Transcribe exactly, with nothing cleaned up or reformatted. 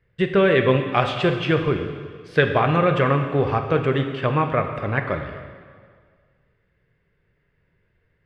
ଚିତ ଏବଂ ଆଶ୍ଚର୍ଯ୍ୟ ହୋଇ ସେ ବାନର ଜଣଙ୍କୁ ହାତ ଯୋଡ଼ି କ୍ଷମା ପ୍ରାର୍ଥନା କଲେ।